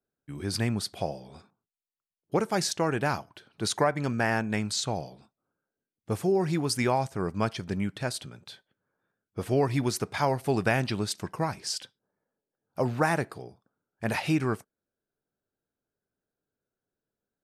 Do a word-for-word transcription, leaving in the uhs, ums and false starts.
His name was Paul. What if I started out describing a man named Saul? Before he was the author of much of the New Testament, before he was the powerful evangelist for Christ, a radical and a hater of